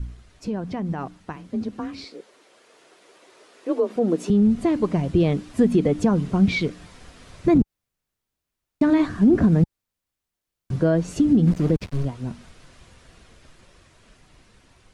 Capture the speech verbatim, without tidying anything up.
却要占到百分之八十。如果父母亲再不改变自己的教育方式，那你将来很可能整个新民族的成员了。